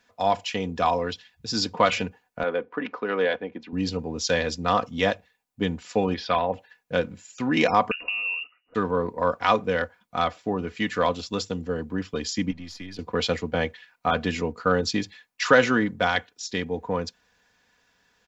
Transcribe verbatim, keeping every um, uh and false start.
off-chain dollars? This is a question uh, that pretty clearly, I think it's reasonable to say, has not yet been fully solved. Uh, three opportunities sort of are, are out there uh, for the future. I'll just list them very briefly. C B D Cs, of course, central bank uh, digital currencies, treasury-backed stable coins,